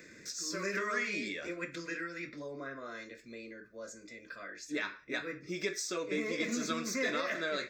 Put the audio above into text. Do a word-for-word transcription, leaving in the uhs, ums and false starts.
So Literally. It would literally blow my mind if Maynard wasn't in Cars three. Yeah, yeah. Would... He gets so big, he gets his own spin-off, and they're like,